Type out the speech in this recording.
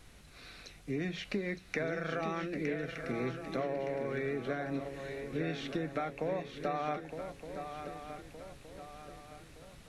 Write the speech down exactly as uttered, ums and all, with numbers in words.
Iski kerran, iski toisen, iskipä kohta.